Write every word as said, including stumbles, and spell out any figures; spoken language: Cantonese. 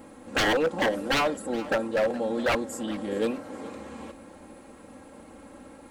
港塘灣附近有無幼稚園？